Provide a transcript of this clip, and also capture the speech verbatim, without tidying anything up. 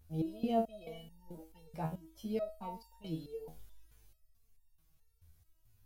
Milia Vieno en Galicio, Aŭstrio.